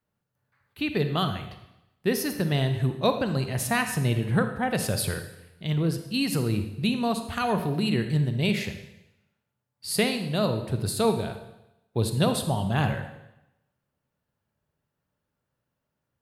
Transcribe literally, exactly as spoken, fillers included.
Keep in mind, this is the man who openly assassinated her predecessor and was easily the most powerful leader in the nation. Saying no to the Soga was no small matter.